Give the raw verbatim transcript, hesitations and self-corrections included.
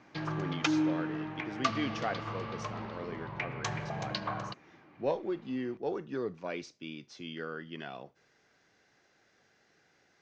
when you started, because we do try to focus on early recovery on this podcast. What would you what would your advice be to your, you know,